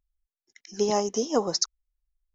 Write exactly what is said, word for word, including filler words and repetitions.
The idea was